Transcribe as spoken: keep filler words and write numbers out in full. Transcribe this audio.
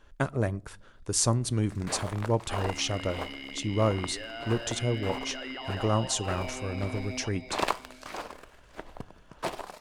At length, the sun's movements having robbed her of shadow, she rose, looked at her watch, and glanced around for another retreat.